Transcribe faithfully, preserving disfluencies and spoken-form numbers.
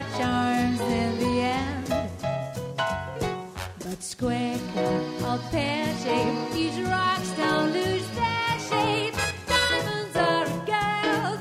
Charms in the end, but square cut or pear shape, these rocks don't lose their shape.